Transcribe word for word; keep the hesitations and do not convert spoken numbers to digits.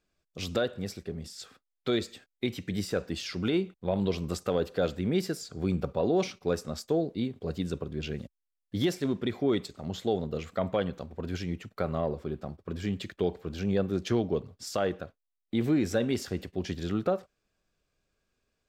ждать несколько месяцев. То есть эти пятьдесят тысяч рублей вам нужно доставать каждый месяц, вынь да положь, класть на стол и платить за продвижение. Если вы приходите, там, условно, даже в компанию там, по продвижению YouTube-каналов или там, по продвижению TikTok, по продвижению Яндекса, чего угодно, сайта, и вы за месяц хотите получить результат,